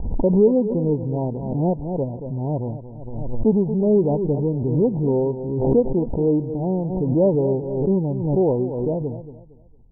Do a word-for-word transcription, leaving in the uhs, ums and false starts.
But religion is not an abstract matter. It is made up of individuals reciprocally bound together in and for each other.